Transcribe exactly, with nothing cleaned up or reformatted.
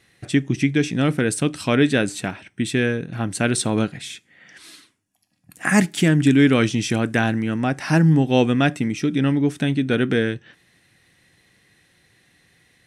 بچه کوچیک داشت، اینا رو فرستاد خارج از شهر پیش همسر سابقش. هر کی هم جلوی راجنشی ها در می آمد، هر مقاومتی میشد، اینا میگفتن که داره به